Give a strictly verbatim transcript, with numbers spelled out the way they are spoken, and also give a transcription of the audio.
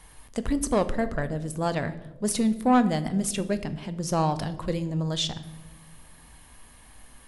The principal purport of his letter was to inform them that Mister Wickham had resolved on quitting the militia.